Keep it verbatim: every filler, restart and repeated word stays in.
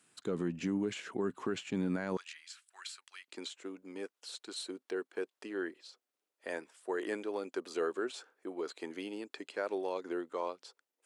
discovered Jewish or Christian analogies, forcibly construed myths to suit their pet theories. And for indolent observers, it was convenient to catalog their gods